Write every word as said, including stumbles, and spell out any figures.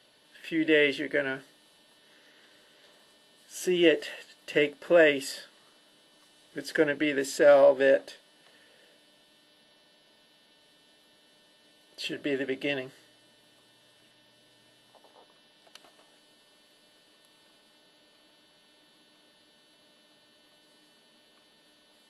few days you're going to see it take place. It's going to be the cell that should be the beginning.